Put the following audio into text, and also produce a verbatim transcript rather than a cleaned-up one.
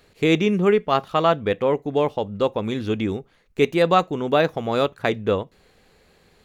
সেইদিন ধৰি পাঠশালাত বেতৰ কোবৰ শব্দ কমিল যদিও কেতিয়াবা কোনোবাই সময়ত খাদ্য